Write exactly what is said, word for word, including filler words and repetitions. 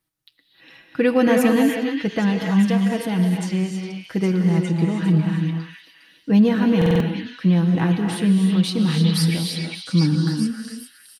그리고 나서는 그 땅을 경작하지 않은 채 그대로 놔두기로 한다. 왜냐하면 그냥 놔둘 수 있는 것이 많을수록 그만큼